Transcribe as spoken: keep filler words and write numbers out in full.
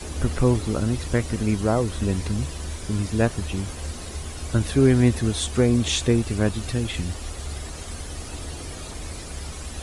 proposal unexpectedly roused Linton from his lethargy and threw him into a strange state of agitation.